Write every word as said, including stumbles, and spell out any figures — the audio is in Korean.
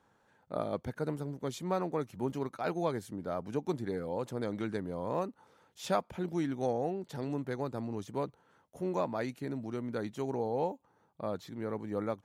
아, 백화점 상품권 십만 원권을 기본적으로 깔고 가겠습니다. 무조건 드려요. 전에 연결되면. 샵 팔구일공, 장문 백 원, 단문 오십 원, 콩과 마이키는 무료입니다. 이쪽으로 아, 지금 여러분 연락